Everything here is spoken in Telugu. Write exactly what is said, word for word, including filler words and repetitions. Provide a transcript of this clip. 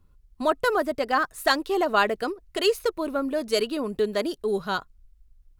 మొట్టమొదటగా సంఖ్యల వాడకం క్రీస్తు పూర్వంలో జరిగి ఉంటుందని ఊహ.